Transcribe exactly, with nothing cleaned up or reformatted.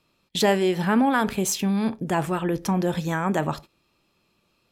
J'avais vraiment l'impression d'avoir le temps de rien, d'avoir